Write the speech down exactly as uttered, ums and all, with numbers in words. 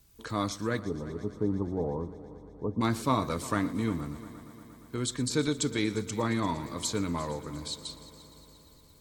cast regularly between the wars was my father, Frank Newman, who is considered to be the doyen of cinema organists.